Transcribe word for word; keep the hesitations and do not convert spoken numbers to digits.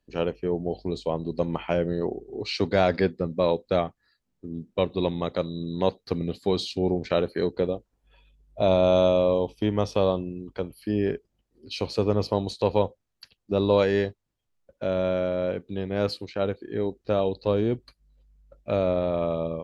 مش عارف ايه، ومخلص وعنده دم حامي و- وشجاع جدا بقى وبتاع. برضه لما كان نط من فوق السور ومش عارف ايه وكده. آه وفي مثلا كان في شخصية تانية اسمها مصطفى. ده اللي هو ايه، آه ابن ناس ومش عارف ايه وبتاع وطيب. آه